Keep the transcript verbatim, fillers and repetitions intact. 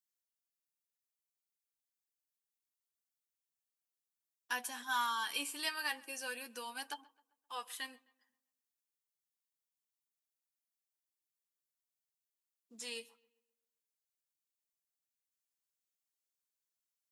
अच्छा हाँ, इसलिए मैं कंफ्यूज हो रही हूँ, दो में तो ऑप्शन। जी।